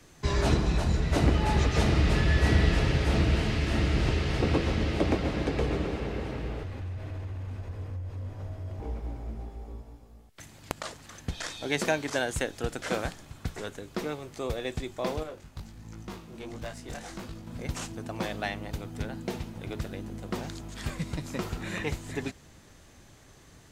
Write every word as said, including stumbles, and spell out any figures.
Okey, sekarang kita nak set throttle curve eh. Throttle curve untuk electric power mungkin mudah sikit lah. Okey, terutama yang line punya helikopter lah. Helikopter lain tetap lah. Okey, kita